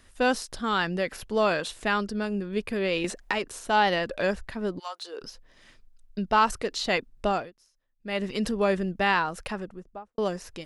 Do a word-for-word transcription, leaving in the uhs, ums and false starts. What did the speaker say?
First time the explorers found among the Vickery's eight-sided earth-covered lodges and basket-shaped boats made of interwoven boughs covered with buffalo skin.